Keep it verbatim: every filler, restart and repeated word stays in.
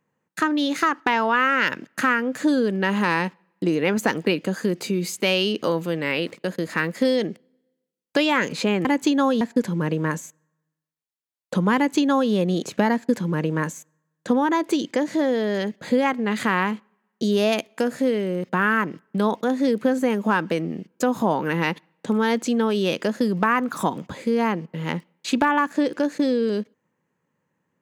คำนี้ค่ะแปลว่าค้างคืนนะคะหรือในภาษาอังกฤษก็คือ to stay overnight ก็คือค้างคืนตัวอย่างเช่น友達の家に泊まります友達の家にしばらく泊まりますโทโมดาจิก็คือเพื่อนนะคะเอะก็คือบ้านโนะก็คือเพื่อแสดงความเป็นเจ้าของนะคะโทโมดาจิโนะเอะก็คือบ้านของเพื่อนนะคะชิบาระคือก็คือ